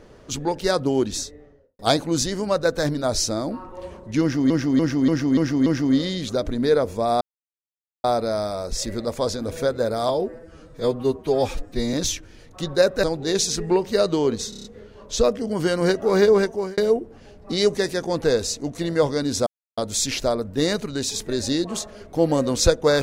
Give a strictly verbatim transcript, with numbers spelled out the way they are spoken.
os bloqueadores. Há inclusive uma determinação de um juiz, um juiz, um juiz, um juiz, um juiz, um juiz da primeira vara civil da Fazenda Federal, é o doutor Hortêncio, que determinou desses bloqueadores. Só que o governo recorreu, recorreu, e o que é que acontece? O crime organizado se instala dentro desses presídios, comandam sequestro,